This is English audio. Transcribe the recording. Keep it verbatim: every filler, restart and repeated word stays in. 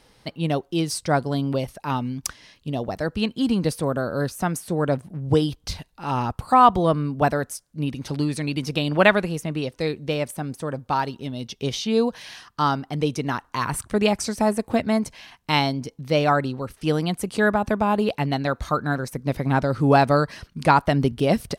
you know, is struggling with, um, you know, whether it be an eating disorder or some sort of weight uh, problem, whether it's needing to lose or needing to gain, whatever the case may be, if they they have some sort of body image issue um, and they did not ask for the exercise equipment and they already were feeling insecure about their body, and then their partner or significant other, whoever, got them the gift,